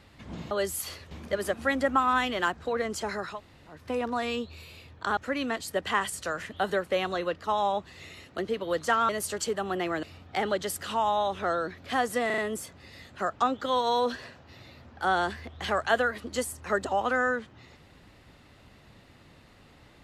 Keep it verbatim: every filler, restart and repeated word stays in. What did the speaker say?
I was, there was a friend of mine, and I poured into her whole her family. Uh, pretty much the pastor of their family would call when people would die, minister to them when they were in the, and would just call her cousins, her uncle, uh, her other, just her daughter.